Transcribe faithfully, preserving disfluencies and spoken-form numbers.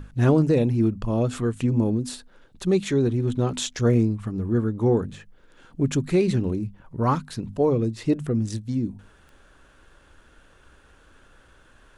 Now and then he would pause for a few moments to make sure that he was not straying from the river gorge, which occasionally rocks and foliage hid from his view.